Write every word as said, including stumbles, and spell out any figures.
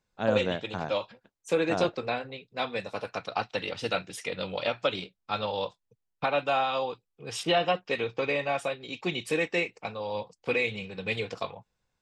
トレーニングに行くと、それでちょっと何人、何名の方かと会ったりはしてたんですけれども、やっぱり、あの、体を仕上がってるトレーナーさんに行くにつれて、あの、トレーニングのメニューとかも